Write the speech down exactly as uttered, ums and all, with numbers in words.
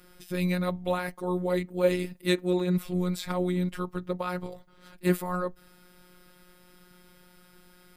thing in a black or white way, it will influence how we interpret the Bible. If our